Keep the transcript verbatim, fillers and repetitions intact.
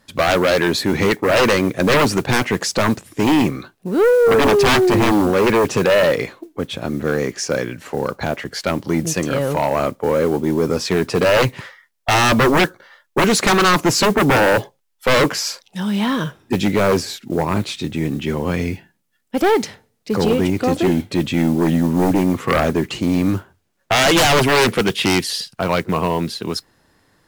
by writers who hate writing, and there was the Patrick Stump theme. Woo! We're going to talk to him later today, which I'm very excited for. Patrick Stump, lead Me singer too. of Fall Out Boy, will be with us here today. Uh, but we're we're just coming off the Super Bowl, folks. Oh, yeah. Did you guys watch? Did you enjoy? I did. Did Goldie? you? Goldie? Did you? Did you? Were you rooting for either team? Uh, yeah, I was rooting for the Chiefs. I like Mahomes. It was